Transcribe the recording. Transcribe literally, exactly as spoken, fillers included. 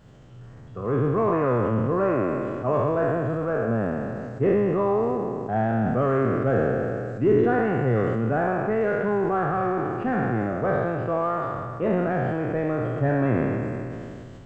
Stories Romeo, Parade, Colorful Legends of the Red Man, Hidden Gold, and Buried Treasure. The exciting tales from the Diamond Cave are told by Hollywood's champion of Western stars, internationally famous Ken Main.